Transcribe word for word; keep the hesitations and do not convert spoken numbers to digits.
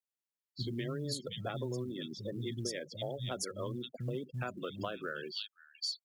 Sumerians, Babylonians, and Iblians all had their own clay tablet libraries.